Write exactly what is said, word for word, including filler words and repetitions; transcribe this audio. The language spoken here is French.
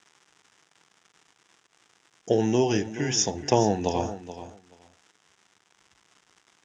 On aurait pu s'entendre.